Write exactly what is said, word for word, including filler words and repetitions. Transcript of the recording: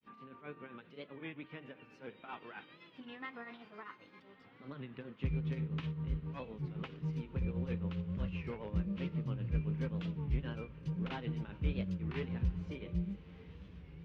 In the program I did a weird weekends episode about rap. Can you remember any of the rap that you did? My money don't jiggle jiggle, it rolls, I like to see wiggle wiggle. For sure, I make you wanna dribble dribble. You know, riding in my Fiat, you really have to see it.